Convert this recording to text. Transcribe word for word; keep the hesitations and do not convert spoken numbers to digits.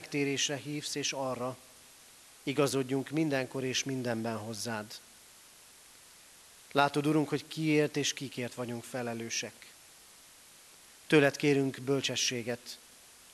megtérésre hívsz, és arra igazodjunk mindenkor és mindenben hozzád. Látod, Urunk, hogy kiért és kikért vagyunk felelősek. Tőled kérünk bölcsességet,